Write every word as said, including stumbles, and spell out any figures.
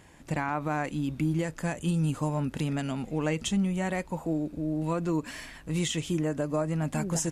trava i biljaka i njihovom primenom u lečenju. Ja rekoh u, u uvodu više hiljada godina, tako da. se